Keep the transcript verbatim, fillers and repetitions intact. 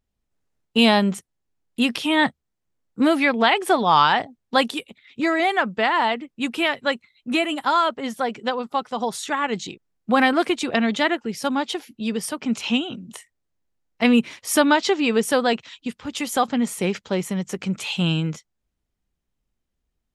and you can't move your legs a lot. Like you, you're in a bed. You can't, like, getting up is like, that would fuck the whole strategy. When I look at you energetically, so much of you is so contained. I mean, so much of you is so like, you've put yourself in a safe place and it's a contained